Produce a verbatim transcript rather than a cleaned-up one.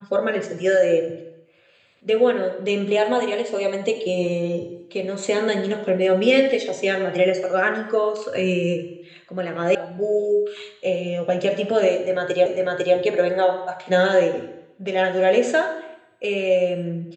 forma en el sentido de, de bueno, de emplear materiales obviamente que, que no sean dañinos para el medio ambiente, ya sean materiales orgánicos, eh, como la madera, el bambú, eh, o cualquier tipo de, de, material, de material que provenga más que nada de, de la naturaleza. Eh,